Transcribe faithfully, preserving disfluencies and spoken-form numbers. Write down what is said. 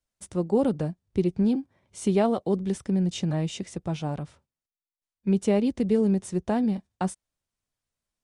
города, перед ним сияло отблесками начинающихся пожаров. Метеориты белыми цветами